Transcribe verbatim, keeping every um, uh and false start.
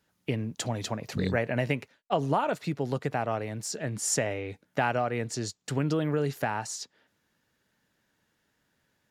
in twenty twenty-three, mm. right? And I think a lot of people look at that audience and say that audience is dwindling really fast.